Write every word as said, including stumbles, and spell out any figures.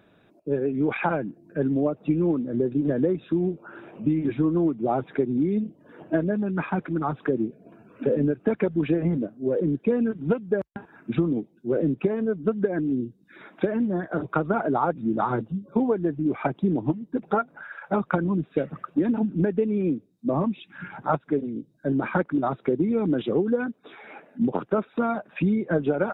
يحال المواطنون الذين ليسوا بجنود عسكريين أمام المحاكم العسكرية، فإن ارتكبوا جريمة وإن كانت ضد جنود وإن كانت ضد أمنيين، فإن القضاء العدلي العادي هو الذي يحاكمهم طبق القانون السابق، لأنهم مدنيين ما همش عسكريين. المحاكم العسكرية مجعولة مختصة في الجرائم